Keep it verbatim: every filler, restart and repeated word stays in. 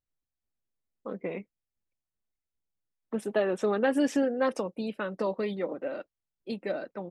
OK，不是带着出门，但是是那种地方都会有的一个东